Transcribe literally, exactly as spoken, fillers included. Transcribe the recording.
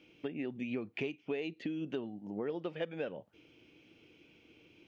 It'll be your gateway to the world of heavy metal.